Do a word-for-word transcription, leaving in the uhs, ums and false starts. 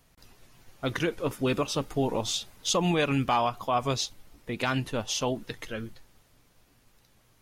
A group of Labour supporters, some wearing balaclavas, began to assault the crowd.